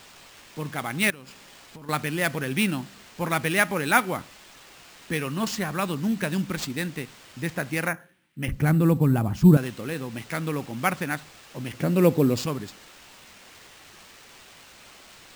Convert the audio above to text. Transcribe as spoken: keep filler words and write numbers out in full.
por Cabañeros, por la pelea por el vino, por la pelea por el agua. Pero no se ha hablado nunca de un presidente de esta tierra mezclándolo con la basura de Toledo, mezclándolo con Bárcenas o mezclándolo con los sobres.